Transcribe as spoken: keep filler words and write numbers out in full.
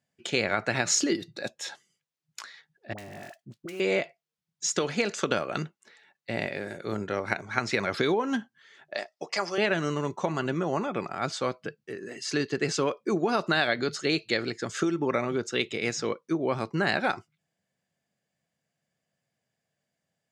indikerat det här slutet. Det står helt för dörren under hans generation och kanske redan under de kommande månaderna. Alltså att slutet är så oerhört nära, Guds rike, liksom fullbordan av Guds rike är så oerhört nära.